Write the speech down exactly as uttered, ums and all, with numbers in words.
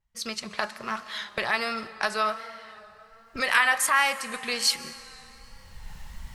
das Mädchen platt gemacht. Mit einem, also mit einer Zeit, die wirklich